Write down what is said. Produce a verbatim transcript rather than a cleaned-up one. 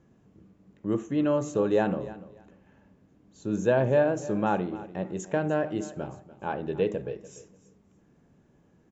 Rufino Soliano, Suzairhe Sumari, and Iskandar Ismail are in the database.